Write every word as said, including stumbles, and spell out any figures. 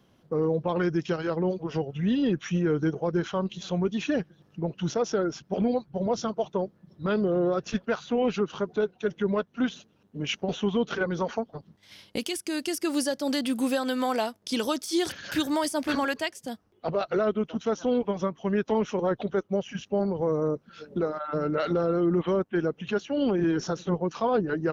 Euh, on parlait des carrières longues aujourd'hui et puis euh, des droits des femmes qui sont modifiés. Donc tout ça, c'est, c'est pour nous, pour moi, c'est important. Même euh, à titre perso, je ferai peut-être quelques mois de plus. Mais je pense aux autres et à mes enfants, quoi. Et qu'est-ce que, qu'est-ce que vous attendez du gouvernement, là ? Qu'il retire purement et simplement le texte ? Ah bah là, de toute façon, dans un premier temps, il faudra complètement suspendre euh, la, la, la, le vote et l'application, et ça se retravaille. Il n'y a